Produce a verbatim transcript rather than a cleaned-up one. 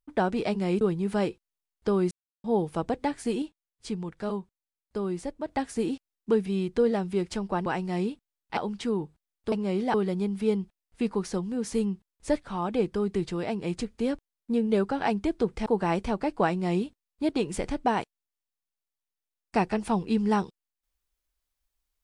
lúc đó bị anh ấy đuổi như vậy. Tôi hổ và bất đắc dĩ, chỉ một câu, tôi rất bất đắc dĩ, bởi vì tôi làm việc trong quán của anh ấy. À, ông chủ, tôi anh ấy là tôi là nhân viên, vì cuộc sống mưu sinh, rất khó để tôi từ chối anh ấy trực tiếp. Nhưng nếu các anh tiếp tục theo cô gái theo cách của anh ấy, nhất định sẽ thất bại. Cả căn phòng im lặng.